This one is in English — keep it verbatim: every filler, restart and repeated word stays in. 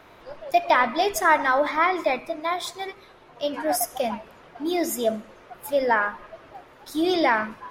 The tablets are now held at the National Etruscan Museum, Villa Giulia.